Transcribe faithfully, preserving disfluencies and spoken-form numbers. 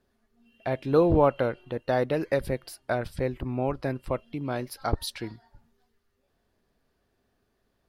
At low water, the tidal effects are felt more than forty miles upstream.